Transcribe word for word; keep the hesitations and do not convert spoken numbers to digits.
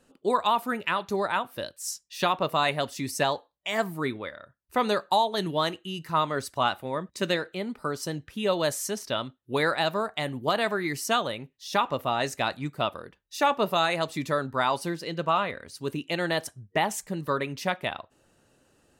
or offering outdoor outfits. Shopify helps you sell everywhere. From their all-in-one e-commerce platform to their in-person P O S system, wherever and whatever you're selling, Shopify's got you covered. Shopify helps you turn browsers into buyers with the internet's best converting checkout.